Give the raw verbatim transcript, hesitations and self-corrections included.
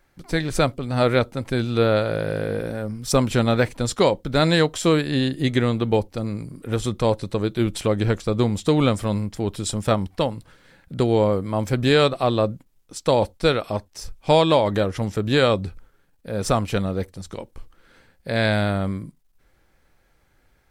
Till exempel den här rätten till eh, samkönade äktenskap. Den är också i, i grund och botten resultatet av ett utslag i Högsta domstolen från tjugohundrafemton. Då man förbjöd alla stater att ha lagar som förbjöd eh, samkönade äktenskap. Eh,